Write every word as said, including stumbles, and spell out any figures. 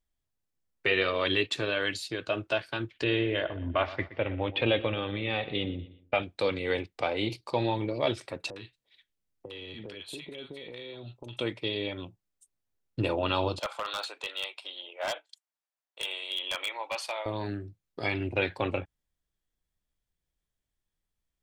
Pero el hecho de haber sido tan tajante va a afectar mucho a la economía en tanto nivel país como global, ¿cachai? Eh, pero sí creo que es un punto de que mm, de una u otra forma se tenía que llegar. Eh, y lo mismo pasa con, en re- con